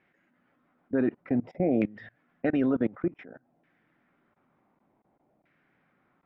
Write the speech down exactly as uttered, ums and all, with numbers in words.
that it contained any living creature.